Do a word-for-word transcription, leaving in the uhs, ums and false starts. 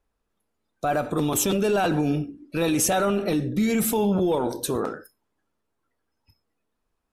Para promoción del álbum, realizaron el Beautiful World Tour.